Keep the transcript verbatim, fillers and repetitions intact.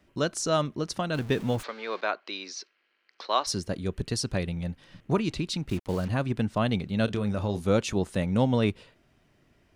Let's um let's find out a bit more from you about these classes that you're participating in. What are you teaching people, and how have you been finding it? You know, doing the whole virtual thing. Normally,